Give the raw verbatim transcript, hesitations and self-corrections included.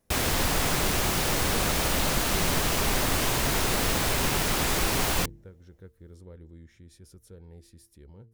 Так же, как и разваливающиеся социальные системы,